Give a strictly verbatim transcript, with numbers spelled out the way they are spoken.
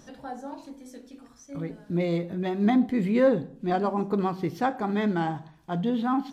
trois ans, c'était ce petit corset. Oui, euh... mais, mais même plus vieux. Mais alors on commençait ça quand même à, à deux ans.